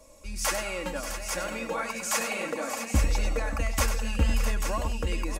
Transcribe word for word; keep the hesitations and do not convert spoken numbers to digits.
He's saying though, tell me why he's saying though. She got that cookie, even broke niggas